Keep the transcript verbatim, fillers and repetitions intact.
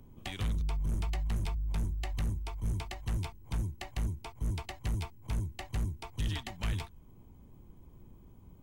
D J do baile.